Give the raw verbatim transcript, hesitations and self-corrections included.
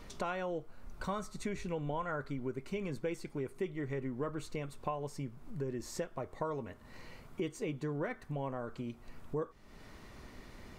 style constitutional monarchy where the king is basically a figurehead who rubber stamps policy that is set by Parliament. It's a direct monarchy where